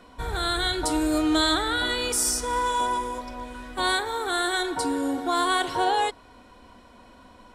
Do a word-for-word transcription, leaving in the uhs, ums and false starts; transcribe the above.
Undo my sad, undo what hurt.